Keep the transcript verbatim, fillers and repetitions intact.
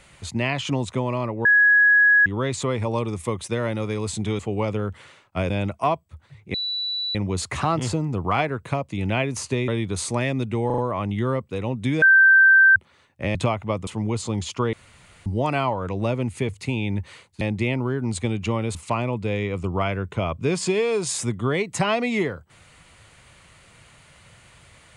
This Nationals going on at work. Raceway, hello to the folks there. I know they listen to it full weather. Uh, then up in, in Wisconsin, mm. the Ryder Cup, the United States, ready to slam the door on Europe. They don't do that. And talk about this from Whistling Straight. One hour at eleven fifteen, and Dan Reardon's going to join us final day of the Ryder Cup. This is the great time of year